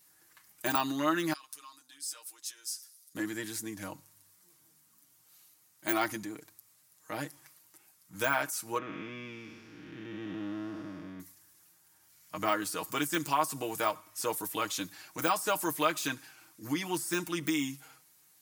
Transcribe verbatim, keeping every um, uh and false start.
And I'm learning how to put on the new self, which is maybe they just need help. And I can do it, right? That's what about yourself. But it's impossible without self-reflection. Without self-reflection, we will simply be